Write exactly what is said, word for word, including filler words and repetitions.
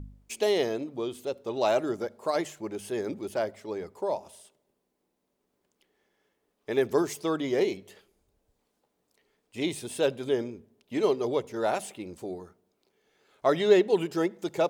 understand was that the ladder that Christ would ascend was actually a cross. And in verse thirty-eight, Jesus said to them, "You don't know what you're asking for. Are you able to drink the cup